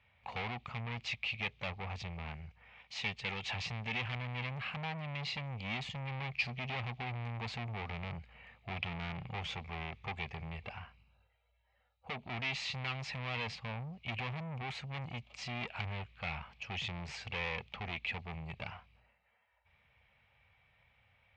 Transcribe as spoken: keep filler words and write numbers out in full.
거룩함을 지키겠다고 하지만 실제로 자신들이 하는 일은 하나님이신 예수님을 죽이려 하고 있는 것을 모르는 우둔한 모습을 보게 됩니다. 혹 우리 신앙생활에서 이러한 모습은 있지 않을까 조심스레 돌이켜봅니다.